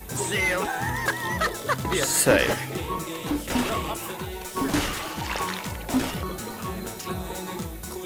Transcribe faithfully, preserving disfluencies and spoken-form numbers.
Save.